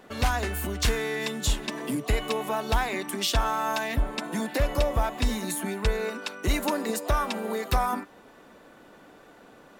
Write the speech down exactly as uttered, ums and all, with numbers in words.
Life will change. You take over, light we shine. You take over, peace we reign. Even the storm will come.